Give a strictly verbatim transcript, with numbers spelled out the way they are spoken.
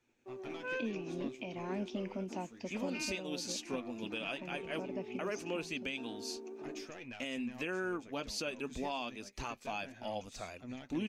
Egli era anche in contatto con Saint Louis is struggling a little bit. I, I, I, I write for Motor City Bengals, and their website, their blog is top five all the time. Blue